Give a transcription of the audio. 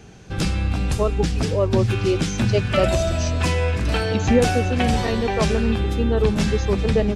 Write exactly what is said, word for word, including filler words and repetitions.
For booking or more details, check the description. If you are facing any kind of problem in booking a room in this hotel, then you